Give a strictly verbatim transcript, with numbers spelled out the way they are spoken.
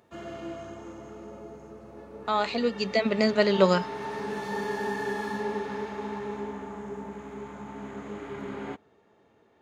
اه، حلو جدا بالنسبة للغة.